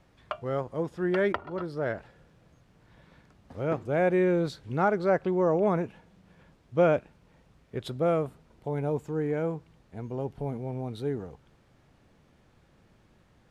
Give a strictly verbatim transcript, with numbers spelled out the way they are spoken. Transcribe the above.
Well, oh three eight, what is that? Well, that is not exactly where I want it, but it's above zero point zero three zero and below zero point one one zero.